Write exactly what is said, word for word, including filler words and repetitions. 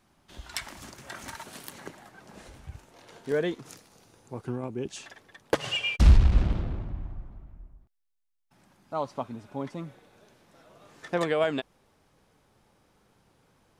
You ready? Fucking raw, bitch. That was fucking disappointing. Everyone go home now.